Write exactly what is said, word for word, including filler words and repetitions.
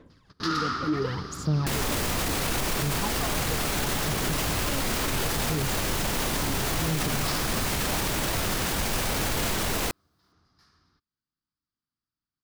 Needed internet, so I